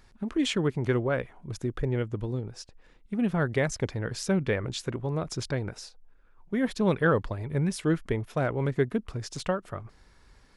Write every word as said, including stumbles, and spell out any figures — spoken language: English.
I'm pretty sure we can get away, was the opinion of the balloonist, even if our gas container is so damaged that it will not sustain us. We are still an aeroplane, and this roof being flat will make a good place to start from.